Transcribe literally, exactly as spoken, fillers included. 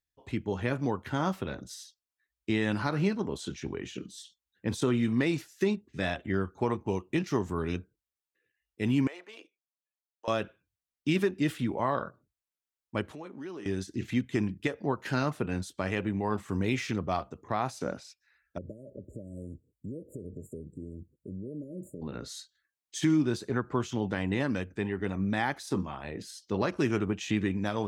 people have more confidence in how to handle those situations. And so you may think that you're quote unquote introverted, and you may be, but even if you are, my point really is if you can get more confidence by having more information about the process, about applying your critical thinking and your mindfulness to this interpersonal dynamic, then you're going to maximize the likelihood of achieving not only